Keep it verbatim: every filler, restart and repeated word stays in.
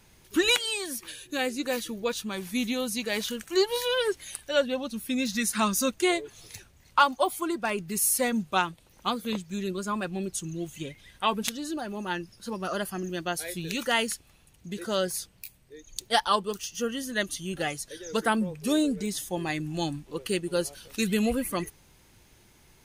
Please, guys, you guys should watch my videos. You guys should please, please, please let us be able to finish this house, okay? Um, hopefully by December, I want to finish building because I want my mommy to move here. I'll be introducing my mom and some of my other family members to you guys because yeah, I'll be introducing them to you guys. But I'm doing this for my mom, okay? Because we've been moving from